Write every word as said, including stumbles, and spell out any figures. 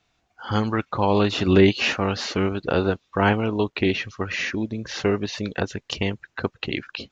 Humber College Lakeshore served as a primary location for shooting, servicing as a Camp Cupcake.